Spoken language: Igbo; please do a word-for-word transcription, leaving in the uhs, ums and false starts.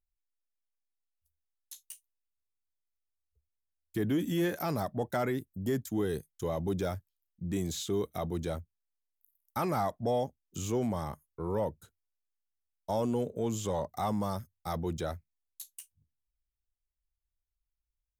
Kedu ihe a na-akpọkarị Gateway to Abuja dị nso Abuja? A na-akpọ Zuma Rock ọnụ ụzọ ámá Abuja.